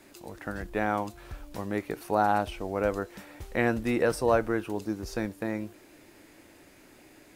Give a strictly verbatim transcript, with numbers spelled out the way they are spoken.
or turn it down or make it flash or whatever. And the S L I bridge will do the same thing.